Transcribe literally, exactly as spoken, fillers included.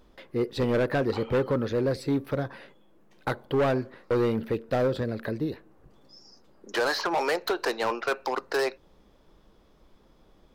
Eh, señor alcalde, ¿se puede conocer la cifra actual de infectados en la alcaldía? Yo en este momento tenía un reporte de